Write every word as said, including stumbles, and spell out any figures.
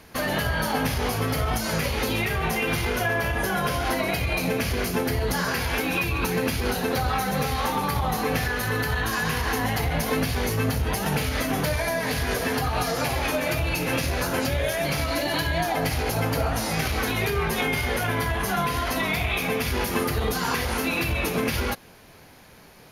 Still I see